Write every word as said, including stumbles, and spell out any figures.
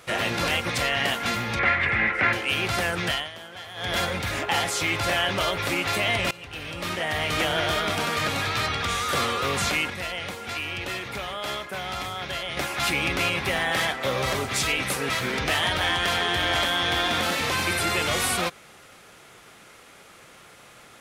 考え子ちゃんいたなら明日も来ていいんだよ。こうしていることで君が落ち着くならいつでもそう